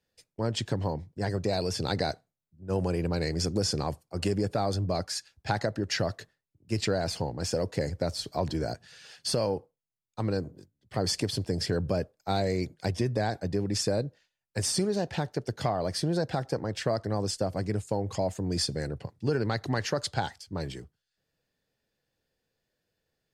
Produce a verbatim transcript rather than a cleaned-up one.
why don't you come home? Yeah, I go, Dad, listen, I got no money to my name. He said, listen, I'll, I'll give you a thousand bucks, pack up your truck, get your ass home. I said, okay, that's, I'll do that. So I'm going to probably skip some things here, but I, I did that. I did what he said. As soon as I packed up the car, like as soon as I packed up my truck and all this stuff, I get a phone call from Lisa Vanderpump. Literally, my, my truck's packed, mind you.